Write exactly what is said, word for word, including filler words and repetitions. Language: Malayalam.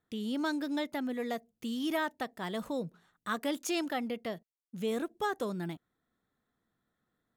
ടീം അംഗങ്ങൾ തമ്മിലുള്ള തീരാത്ത കലഹവും അകൽച്ചയും കണ്ടിട്ട് വെറുപ്പാ തോന്നണേ.